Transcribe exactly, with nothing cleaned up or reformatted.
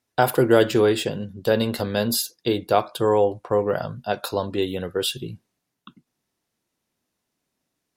After graduation, Denning commenced a doctoral program at Columbia University.